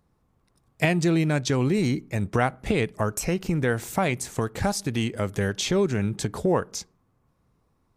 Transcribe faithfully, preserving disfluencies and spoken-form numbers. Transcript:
Angelina Jolie and Brad Pitt are taking their fight for custody of their children to court.